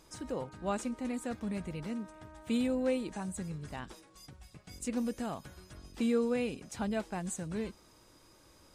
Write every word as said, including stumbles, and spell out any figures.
수도 워싱턴에서 보내드리는 브이오에이 방송입니다. 지금부터 브이오에이 저녁 방송을